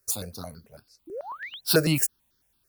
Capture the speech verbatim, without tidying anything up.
same time and place. So the